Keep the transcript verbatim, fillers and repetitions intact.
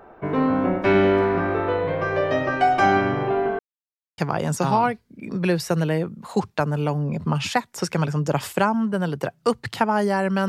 Kavajen så ja. har blusen eller skjortan en lång manschett så ska man liksom dra fram den eller dra upp kavajärmen.